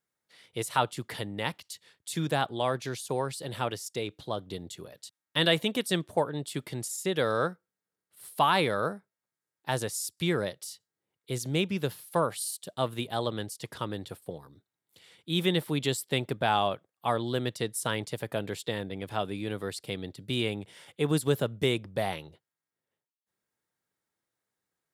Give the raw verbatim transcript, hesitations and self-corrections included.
is how to connect to that larger source and how to stay plugged into it. And I think it's important to consider fire as a spirit is maybe the first of the elements to come into form. Even if we just think about our limited scientific understanding of how the universe came into being, it was with a big bang.